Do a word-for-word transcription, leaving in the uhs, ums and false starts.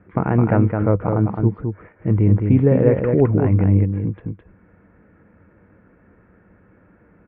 war ein Ganzkörperanzug, in den viele Elektroden eingenäht sind.